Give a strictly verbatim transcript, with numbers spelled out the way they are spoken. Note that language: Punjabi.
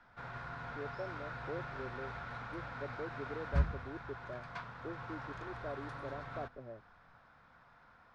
ਚੇਤਨ ਨੇ ਉਸ ਵੇਲੇ ਜਿਸ ਵੱਡੇ ਜਿਗਰੇ ਦਾ ਸਬੂਤ ਦਿੱਤਾ, ਉਸ ਦੀ ਜਿਤਨੀ ਤਾਰੀਫ਼ ਕਰਾਂ ਘੱਟ ਹੈ।